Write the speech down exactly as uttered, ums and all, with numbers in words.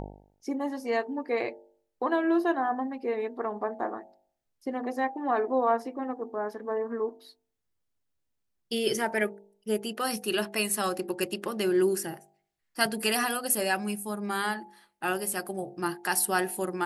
sin necesidad como que una blusa nada más me quede bien para un pantalón, sino que sea como algo básico en lo que pueda hacer varios looks. Y, o sea, pero ¿qué tipo de estilo has pensado? Tipo, ¿qué tipo de blusas? O sea, ¿tú quieres algo que se vea muy formal, algo que sea como más casual, formal?